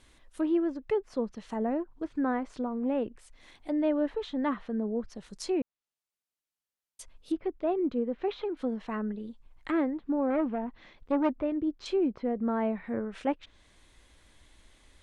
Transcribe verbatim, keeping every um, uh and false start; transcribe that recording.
for he was a good sort of fellow, with nice long legs, and there were fish enough in the water for two. He could then do the fishing for the family, and, moreover, there would then be two to admire her reflection.